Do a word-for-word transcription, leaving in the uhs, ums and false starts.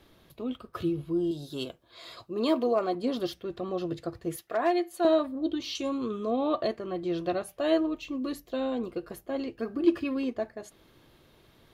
только кривые. У меня была надежда, что это может быть как-то исправится в будущем, но эта надежда растаяла очень быстро. Они как, остались, как были кривые, так и остались.